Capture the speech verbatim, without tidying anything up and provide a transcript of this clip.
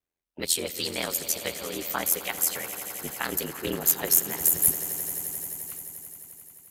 Mature females are typically phytogastric and found in queenless host nests.